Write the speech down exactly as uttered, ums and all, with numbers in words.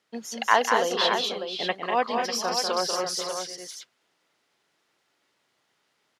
isolation, and according to some sources,